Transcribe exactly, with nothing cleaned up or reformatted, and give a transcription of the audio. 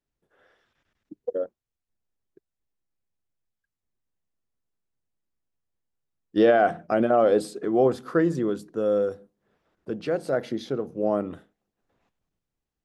Yeah. Yeah, I know. It's it, what was crazy was the the Jets actually should have won